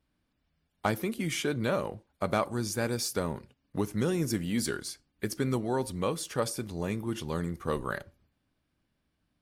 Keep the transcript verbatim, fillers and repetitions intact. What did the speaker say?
I think you should know about Rosetta Stone. With millions of users, it's been the world's most trusted language learning program.